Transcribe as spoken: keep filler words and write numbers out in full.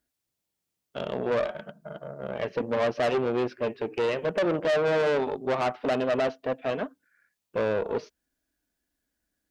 अ, वो अ, ऐसे बहुत सारी मूवीज कर चुके हैं, मतलब उनका वो वो हाथ फैलाने वाला स्टेप है ना, तो उस